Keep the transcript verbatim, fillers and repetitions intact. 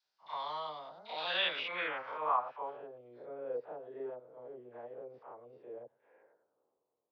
啊，我也听过一种说法，说是女生的下肢力量可能会比男生强一些。